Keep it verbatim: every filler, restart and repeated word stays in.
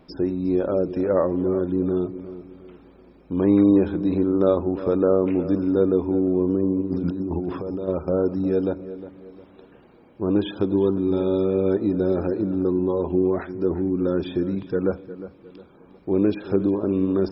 سيئات أعمالنا من يهده الله فلا مضل له ومن يضلله فلا هادي له ونشهد أن لا إله إلا الله وحده لا شريك له ونشهد أن